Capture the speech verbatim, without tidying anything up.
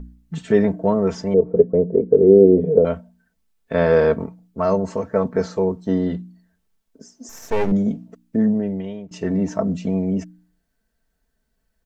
De vez em quando, assim, eu frequento a igreja, é, mas eu não sou aquela pessoa que segue firmemente ali, sabe, de ir em missa